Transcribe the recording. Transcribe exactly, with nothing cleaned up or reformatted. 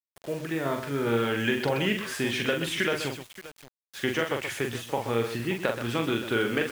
combler un peu euh, les temps libres, c'est je fais de la musculation. Parce que tu vois, quand tu fais du sport euh, physique, tu as besoin de te mettre